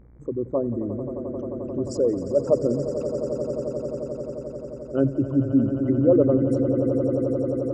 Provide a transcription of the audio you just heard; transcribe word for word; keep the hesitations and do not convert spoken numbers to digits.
for the time being to say what happened, and it would be irrelevant